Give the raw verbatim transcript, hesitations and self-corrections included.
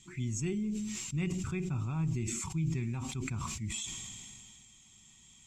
Puis ell, Ned prépara des fruits de l'artocarpus.